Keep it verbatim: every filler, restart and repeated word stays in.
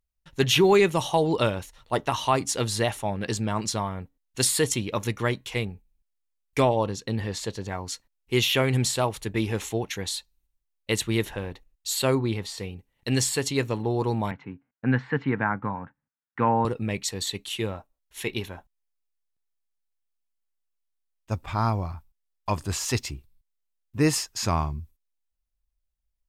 The joy of the whole earth, like the heights of Zephon, is Mount Zion, the city of the great king. God is in her citadels. He has shown himself to be her fortress. As we have heard, so we have seen, in the city of the Lord Almighty, in the city of our God. God makes her secure forever. The power of the city. This psalm